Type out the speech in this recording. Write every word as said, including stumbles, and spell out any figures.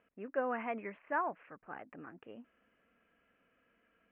"You go ahead yourself," replied the monkey.